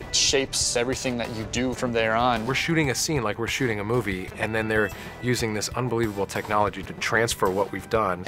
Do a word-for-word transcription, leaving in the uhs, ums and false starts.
It shapes everything that you do from there on. We're shooting a scene like we're shooting a movie, and then they're using this unbelievable technology to transfer what we've done.